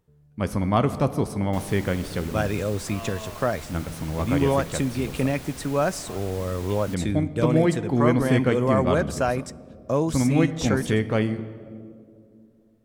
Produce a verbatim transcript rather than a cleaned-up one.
まあ、その丸ふたつをそのまま正解にしちゃうよ、ね。By the オーシー Church of Christ. なんかその分かりやすいキャッチ。If you want to get connected to us or want to donate to the program, go to our website, そのもう一個の正解